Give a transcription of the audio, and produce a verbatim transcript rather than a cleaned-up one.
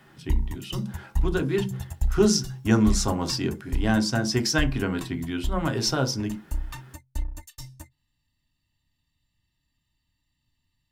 gidiyorsun. Bu da bir hız yanılsaması yapıyor. Yani sen seksen kilometre gidiyorsun ama esasında